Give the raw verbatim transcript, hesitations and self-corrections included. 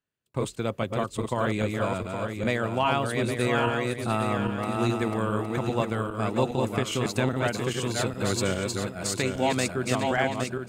posted up by Dark Bakari. Uh, uh, Mayor Lyles was there. Um, I believe there were a couple other uh, local officials, Democrat officials. There was a, a state lawmaker, John Bradley.